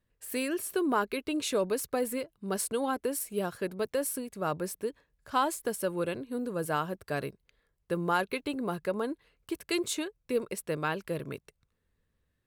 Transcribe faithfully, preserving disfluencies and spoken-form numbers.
Sales تہٕ marketing شعبس پَزِ مصنوعاتس یا خدمتس سۭتۍ وابستہٕ خاص تصورن ہُنٛد وضاحت کرٕنۍ تہٕ مارکیٹنگ محکمن کِتھ کٔنۍ چھِ تِم استعمال کٔرمٕتۍ۔